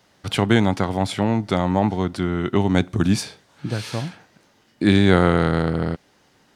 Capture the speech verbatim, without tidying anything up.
perturber une intervention d'un membre de Euromed Police. D'accord. Et euh,